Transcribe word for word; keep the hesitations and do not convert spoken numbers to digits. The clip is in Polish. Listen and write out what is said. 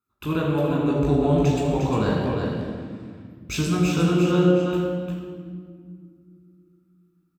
które mogłyby połączyć pokolenia. Przyznam szczerze, że